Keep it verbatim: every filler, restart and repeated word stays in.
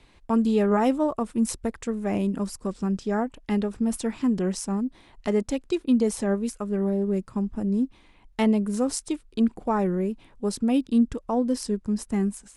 On the arrival of Inspector Vane of Scotland Yard and of Mister Henderson, a detective in the service of the railway company, an exhaustive inquiry was made into all the circumstances.